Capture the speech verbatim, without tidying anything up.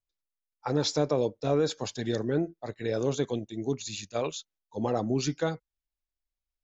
Han estat adoptades posteriorment per creadors de continguts digitals com ara música.